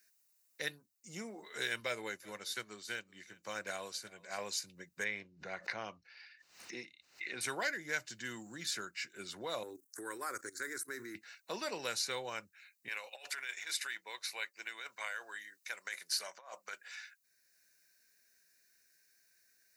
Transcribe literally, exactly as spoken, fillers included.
And you, and by the way, if you want to send those in, you can find Allison at allison mcbain dot com. As a writer, you have to do research as well for a lot of things. I guess maybe a little less so on, you know, alternate history books like The New Empire, where you're kind of making stuff up. But